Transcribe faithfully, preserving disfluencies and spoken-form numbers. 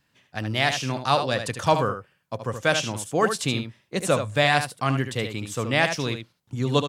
a national outlet to cover a professional sports team, it's a vast undertaking. So naturally, you look